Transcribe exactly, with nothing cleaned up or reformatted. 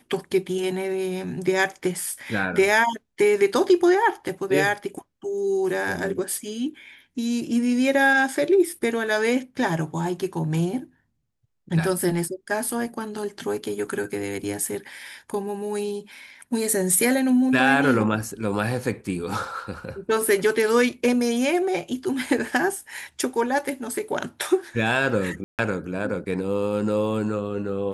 que tiene de, de artes, de Claro, arte, de todo tipo de arte, pues de sí, arte y cultura, algo sí, así, y, y viviera feliz, pero a la vez, claro, pues hay que comer. claro. Entonces, en esos casos es cuando el trueque yo creo que debería ser como muy, muy esencial en un mundo de Claro, lo amigos. más, lo más efectivo. Entonces, yo te doy eme y eme y tú me das chocolates no sé cuánto. Claro, claro, claro, que no, no, no, no.